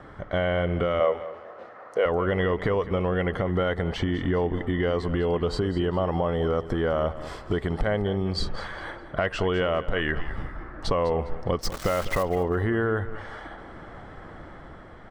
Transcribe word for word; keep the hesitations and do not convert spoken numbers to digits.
and uh, yeah, we're gonna go kill it, and then we're gonna come back and cheat. You'll, you guys will be able to see the amount of money that the uh, the companions actually uh, pay you. So let's fast travel over here.